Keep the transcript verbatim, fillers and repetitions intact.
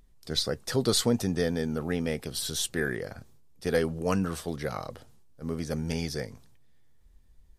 Just like Tilda Swinton did in the remake of Suspiria. Did a wonderful job. The movie's amazing.